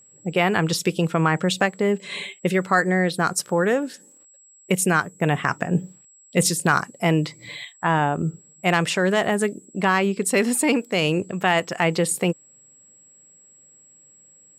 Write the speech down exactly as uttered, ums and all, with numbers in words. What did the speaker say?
Again, I'm just speaking from my perspective. If your partner is not supportive, it's not going to happen. It's just not. And, um, and I'm sure that as a guy, you could say the same thing, but I just think